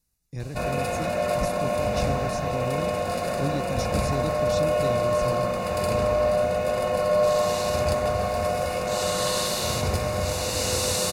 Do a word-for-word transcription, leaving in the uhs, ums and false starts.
erreferentzia asko gutxi horrezaren horiek askoz ere presenteago izan.